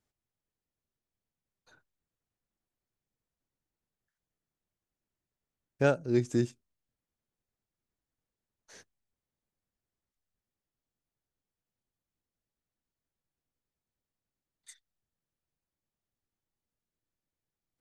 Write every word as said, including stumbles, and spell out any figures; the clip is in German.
Ja, richtig.